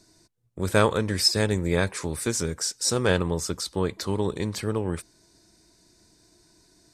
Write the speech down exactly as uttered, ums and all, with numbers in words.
Without understanding the actual physics, some animals exploit total internal reflection.